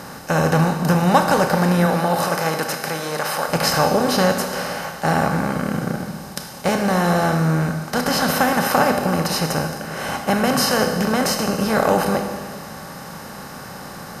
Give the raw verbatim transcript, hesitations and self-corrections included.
uh, de, de makkelijke manier om mogelijkheden te creëren voor extra omzet. Um, en um, dat is een fijne vibe om in te zitten. En mensen, die mensen die hierover...